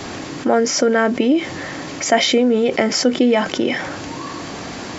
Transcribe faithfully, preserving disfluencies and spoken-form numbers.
monsunabe, sashimi, and sukiyaki.